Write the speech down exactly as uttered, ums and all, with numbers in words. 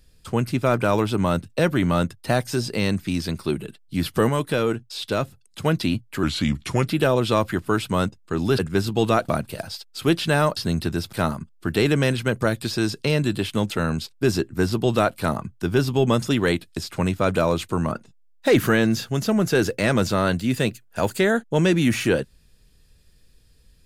twenty-five dollars a month, every month, taxes and fees included. Use promo code stuff twenty to receive twenty dollars off your first month for list at visible dot podcast. Switch now listening to this dot com. For data management practices and additional terms, visit visible dot com. The Visible monthly rate is twenty-five dollars per month. Hey friends, when someone says Amazon, do you think healthcare? Well, maybe you should.